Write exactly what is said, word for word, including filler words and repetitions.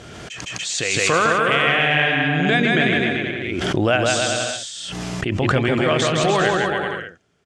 safer, and many, many, many less people coming across the border.